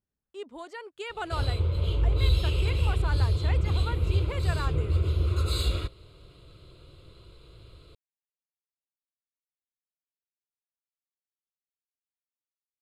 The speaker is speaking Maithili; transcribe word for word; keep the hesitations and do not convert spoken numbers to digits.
ई भोजन के बनौलनि? एहिमे ततेक मसाला छै जे हमर जीभे जरा देत।